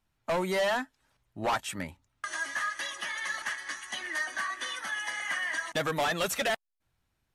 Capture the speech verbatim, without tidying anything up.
Oh, yeah? Watch me. Never mind, let's get out.